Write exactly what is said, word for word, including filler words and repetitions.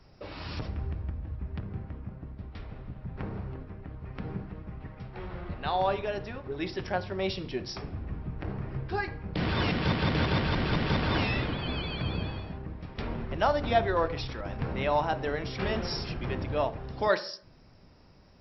And now all you gotta do, release the transformation jutsu. Click! And now that you have your orchestra and they all have their instruments, you should be good to go. Of course,